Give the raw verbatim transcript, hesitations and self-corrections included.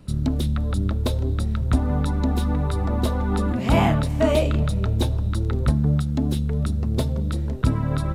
Hand fade.